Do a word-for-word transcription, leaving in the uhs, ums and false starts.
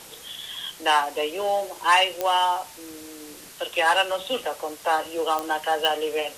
de, de llum, aigua, perquè ara no surt a comptar llogar una casa a l'hivern.